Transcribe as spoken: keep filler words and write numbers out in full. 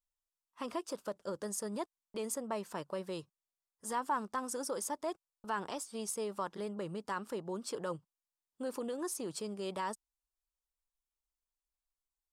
Hành khách chật vật ở Tân Sơn Nhất, đến sân bay phải quay về. Giá vàng tăng dữ dội sát Tết, vàng ét gi xê vọt lên bảy mươi tám phẩy bốn triệu đồng. Người phụ nữ ngất xỉu trên ghế đá.